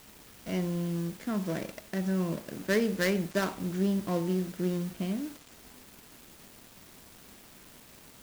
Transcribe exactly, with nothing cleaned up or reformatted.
and kind of like I don't know very very dark green olive green pants